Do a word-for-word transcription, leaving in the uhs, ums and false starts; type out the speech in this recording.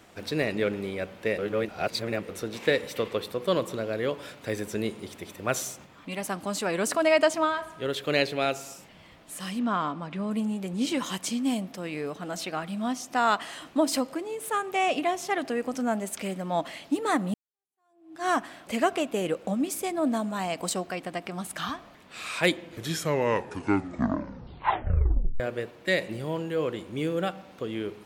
はちねん料理人やって、いろいろアーチャミナを通じて人と人とのつながりを大切に生きてきてます。三浦さん、今週はよろしくお願いいたします。よろしくお願いします。さあ今、まあ、料理人でにじゅうはちねんというお話がありました。もう職人さんでいらっしゃるということなんですけれども、今三浦さんが手掛けているお店の名前ご紹介いただけますか？はい、藤沢手袋。調べて日本料理三浦という